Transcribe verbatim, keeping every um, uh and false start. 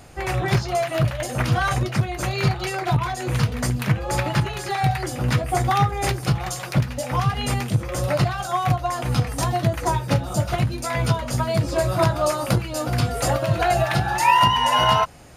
We appreciate it. It's love between me and you, the artists, the D Js, the promoters, the audience. Without all of us, none of this happens. So thank you very much. My name is Drake Carville. I'll see you a bit later.